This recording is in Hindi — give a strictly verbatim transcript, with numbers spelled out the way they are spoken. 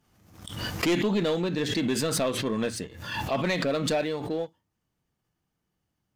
केतु की नवमी दृष्टि बिजनेस हाउस पर होने से अपने कर्मचारियों को